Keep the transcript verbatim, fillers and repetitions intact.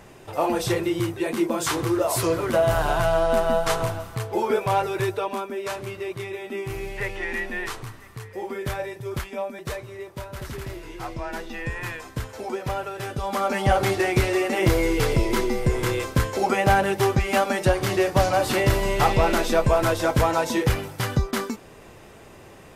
àwọn ṣe ni ibi an ki ban solula solula owe malore to ma me ya mi de gerene de gerene owe dare to bi o me jagire panache apanache owe malore to ma me ya mi de gerene owe dare to bi o me jagire panache apanache apanache apanache